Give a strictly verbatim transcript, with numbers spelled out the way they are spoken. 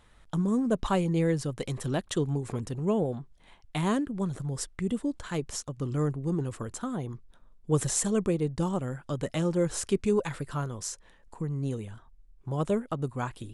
Among the pioneers of the intellectual movement in Rome, and one of the most beautiful types of the learned women of her time, was the celebrated daughter of the elder Scipio Africanus, Cornelia, mother of the Gracchi.